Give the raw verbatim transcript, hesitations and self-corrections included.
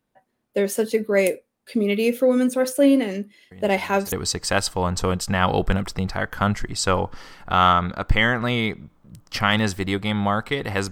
there's such a great community for women's wrestling, and that I have. It was successful, and so it's now open up to the entire country. So um, apparently China's video game market has